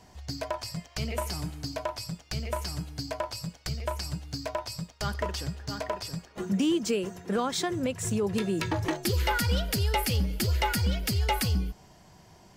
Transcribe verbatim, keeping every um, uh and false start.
Enesam, Enesam, Enesam. Pakarchak, Pakarchak. D J Roshan Mix Yogi V. Bihari music.